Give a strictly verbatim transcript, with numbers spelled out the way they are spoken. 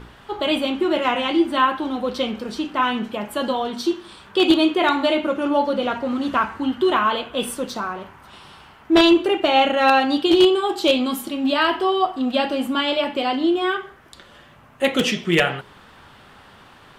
O per esempio verrà realizzato un nuovo centro città in Piazza Dolci, che diventerà un vero e proprio luogo della comunità culturale e sociale. Mentre per Nichelino c'è il nostro inviato, inviato Ismaele, a te la linea. Eccoci qui, Anna.